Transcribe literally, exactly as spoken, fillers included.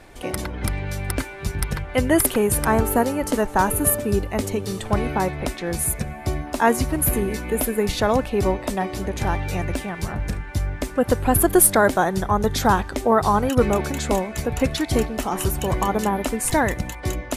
In this case, I am setting it to the fastest speed and taking twenty-five pictures. As you can see, this is a shuttle cable connecting the track and the camera. With the press of the start button on the track or on a remote control, the picture taking process will automatically start.